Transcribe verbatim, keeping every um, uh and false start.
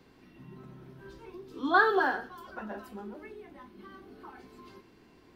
Mama. Oh, that's Mama.